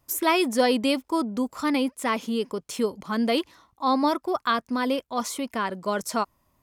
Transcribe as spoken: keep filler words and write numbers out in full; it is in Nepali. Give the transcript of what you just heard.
उसलाई जयदेवको दुख नै चाहिएको थियो भन्दै अमरको आत्माले अस्वीकार गर्छ।